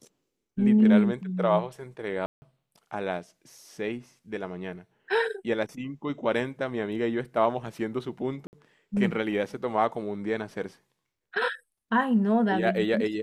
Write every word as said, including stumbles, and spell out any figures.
Literalmente el Mm. trabajo se entregaba a las seis de la mañana. Y a las cinco y cuarenta mi amiga y yo estábamos haciendo su punto, que en realidad se tomaba como un día en hacerse. Ay, no, Ella, David. ella, ella,